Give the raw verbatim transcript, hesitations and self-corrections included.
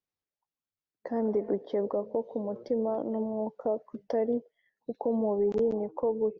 kandi gukebwa ko ku mutima n'umwuka kutari uk'umubiri ni ko gukiza